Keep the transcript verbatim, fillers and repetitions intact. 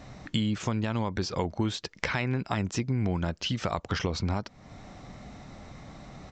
I von Januar bis August keinen einzigen Monat tiefer abgeschlossen hat?